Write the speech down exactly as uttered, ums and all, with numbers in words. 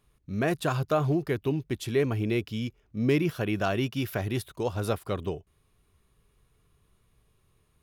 میں چاہتا ہوں کہ تم پچھلے مہینے کی میری خریداری کی فہرست کو حذف کر دو